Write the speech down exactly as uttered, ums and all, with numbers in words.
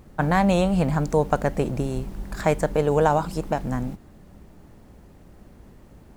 ก่อนหน้านี้ยังเห็นทำตัวปกติดีใครจะไปรู้เราว่าเขาคิดแบบนั้น